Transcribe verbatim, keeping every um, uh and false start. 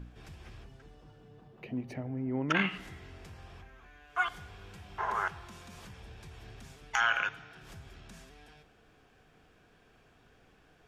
Can you tell me your name?